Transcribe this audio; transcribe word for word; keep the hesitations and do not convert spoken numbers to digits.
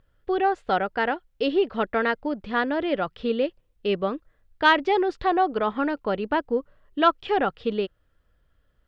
ପୁର ସରକାର ଏହି ଘଟଣାକୁ ଧ୍ୟାନରେ ରଖିଲେ ଏବଂ କାର୍ଯ୍ୟାନୁଷ୍ଠାନ ଗ୍ରହଣ କରିବାକୁ ଲକ୍ଷ୍ୟ ରଖିଲେ ।